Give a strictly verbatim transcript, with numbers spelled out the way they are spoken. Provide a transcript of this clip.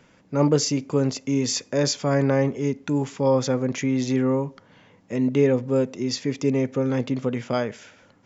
number sequence is S five nine eight two four seven three zero and date of birth is fifteen April nineteen forty five